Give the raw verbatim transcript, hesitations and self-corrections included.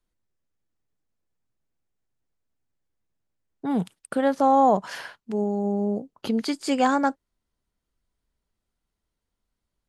응. 그래서 뭐 김치찌개 하나